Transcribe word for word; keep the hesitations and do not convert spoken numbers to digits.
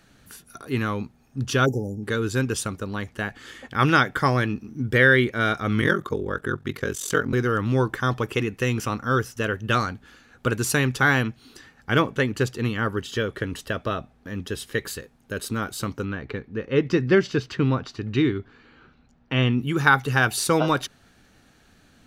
you know, juggling goes into something like that. I'm not calling Barry uh, a miracle worker, because certainly there are more complicated things on earth that are done. But at the same time, I don't think just any average Joe can step up and just fix it. That's not something that can, it, it, there's just too much to do. And you have to have so much